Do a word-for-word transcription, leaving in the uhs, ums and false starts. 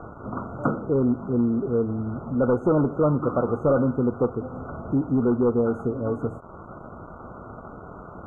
el, el, el, la versión electrónica para que solamente le toque y, y lo lleve a ese, a esos